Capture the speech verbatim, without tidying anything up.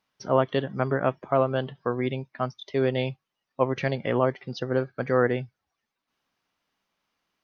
elected Member of Parliament for Reading constituency, overturning a large Conservative majority.